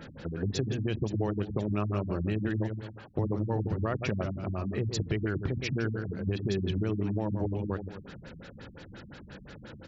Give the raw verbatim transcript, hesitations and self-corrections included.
It's just a war that's going on over in Israel or the war with Russia. Um, it's a bigger picture. This is really more World War